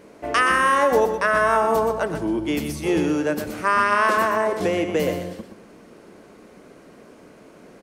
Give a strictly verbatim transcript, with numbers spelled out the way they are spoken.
I walk out, and who gives you that high, baby?